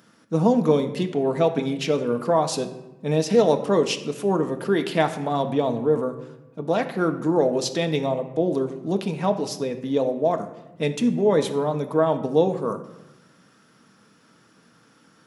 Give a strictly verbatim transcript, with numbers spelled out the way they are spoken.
The home-going people were helping each other across it, and as Hale approached the ford of a creek half a mile beyond the river, a black-haired girl was standing on a boulder looking helplessly at the yellow water, and two boys were on the ground below her.